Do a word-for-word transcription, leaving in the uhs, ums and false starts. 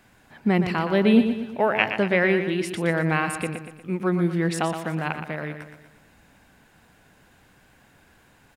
mentality, or at the very least wear a mask and remove yourself from that very